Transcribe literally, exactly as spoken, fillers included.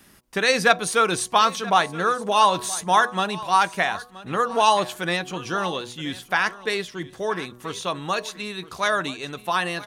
Today's episode is sponsored by NerdWallet's Smart Money Podcast. NerdWallet's financial journalists use fact-based reporting for some much-needed clarity in the finance